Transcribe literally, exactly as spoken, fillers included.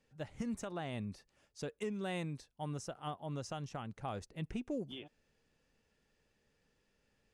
the hinterland, so inland on the uh, on the Sunshine Coast, and people. Yeah.